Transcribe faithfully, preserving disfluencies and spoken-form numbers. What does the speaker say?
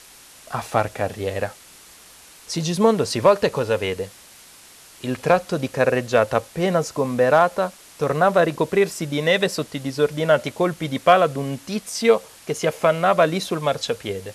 a far carriera. Sigismondo si volta e cosa vede? Il tratto di carreggiata appena sgomberata tornava a ricoprirsi di neve sotto i disordinati colpi di pala d'un tizio che si affannava lì sul marciapiede.